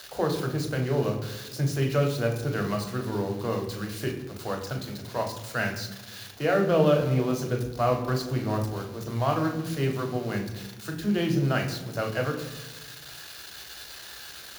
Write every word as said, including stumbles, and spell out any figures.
Of course, for Hispaniola, since they judged that thither must Rivarol go to refit before attempting to cross to France, the Arabella and the Elizabeth plowed briskly northward with a moderate and favorable wind for two days and nights without ever